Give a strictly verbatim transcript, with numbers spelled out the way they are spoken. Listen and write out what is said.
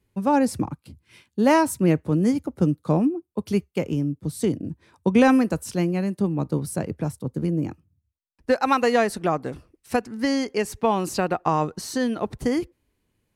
var är smak? Läs mer på niko punkt com och klicka in på syn. Och glöm inte att slänga din tomma dosa i plaståtervinningen. Du, Amanda, jag är så glad du. För att vi är sponsrade av Synoptik.